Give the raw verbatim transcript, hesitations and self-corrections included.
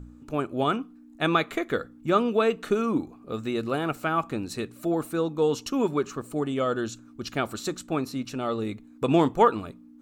point one. And my kicker, Younghoe Koo of the Atlanta Falcons, hit four field goals, two of which were forty-yarders, which count for six points each in our league. But more importantly,